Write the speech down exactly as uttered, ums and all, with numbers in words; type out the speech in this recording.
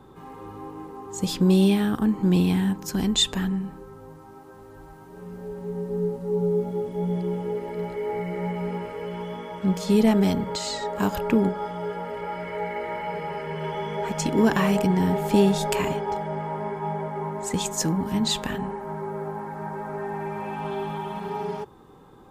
sich mehr und mehr zu entspannen. Und jeder Mensch, auch du, hat die ureigene Fähigkeit, sich zu entspannen.